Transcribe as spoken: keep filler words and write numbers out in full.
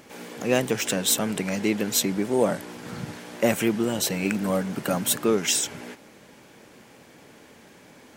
I understand something I didn't see before. Every blessing ignored becomes a curse.